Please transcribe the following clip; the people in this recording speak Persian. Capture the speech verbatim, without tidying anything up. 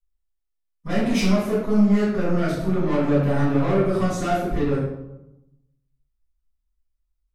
و اینکه شما فکر کنید یک قانون از پول مالیات دهنده ها رو بخوان صرف پیدا